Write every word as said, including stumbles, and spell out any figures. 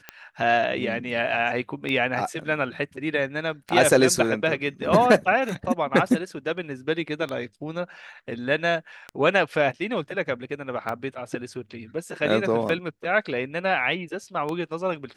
ها مم. يعني هيكون يعني ع- هتسيب لنا الحته دي، لان انا في عسل افلام اسود انت. بحبها جدا. اه انت عارف طبعا عسل اسود ده بالنسبه لي كده الايقونه اللي انا، وانا فهتلاقيني قلت لك قبل كده انا حبيت عسل اسود ليه، بس اه خلينا في طبعا. الفيلم بتاعك لان انا عايز اسمع وجهه نظرك